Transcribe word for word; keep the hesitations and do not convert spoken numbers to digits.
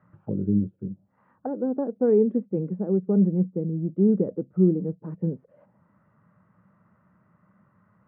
for the industry. Uh, well, that's very interesting, because I was wondering if then you do get the pooling of patents.